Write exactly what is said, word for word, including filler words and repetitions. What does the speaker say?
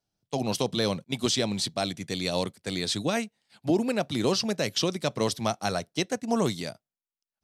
το γνωστό πλέον nicosia municipality τελεία org τελεία c y, μπορούμε να πληρώσουμε τα εξώδικα πρόστιμα αλλά και τα τιμολόγια.